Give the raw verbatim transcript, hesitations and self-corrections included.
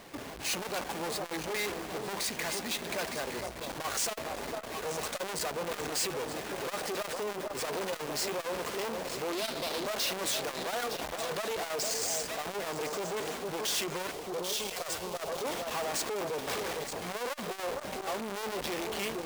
شما در کوازمایی‌های بوکسی کسبی شرکت کردید. مقصد آموختن زبان انگلیسی بود. وقتی رفتیم زبان انگلیسی را آموختیم باید به عمر شناس شدم. ولی از همون امریکا بود، بوکسچی بود، بوکسچی کسبی بود، هوسکار بود. ما را با همون منیجری که